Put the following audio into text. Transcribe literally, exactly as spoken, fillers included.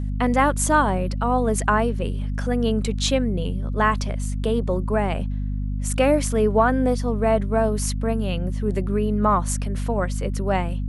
And outside all is ivy, clinging to chimney, lattice, gable grey. Scarcely one little red rose springing through the green moss can force its way.